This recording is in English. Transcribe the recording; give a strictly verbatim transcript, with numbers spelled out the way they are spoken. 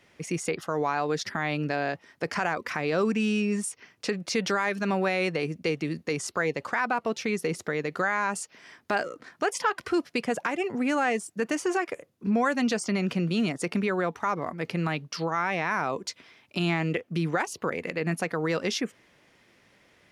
Boise State for a while was trying the the cutout coyotes to to drive them away. They they do they spray the crabapple trees, they spray the grass. But let's talk poop, because I didn't realize that this is like more than just an inconvenience. It can be a real problem. It can like dry out and be respirated, and it's like a real issue.